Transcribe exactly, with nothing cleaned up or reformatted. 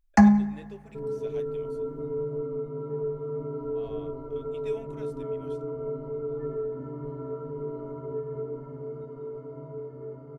ネットフリックス入ってます。ああ、イテウォンクラスで見ました。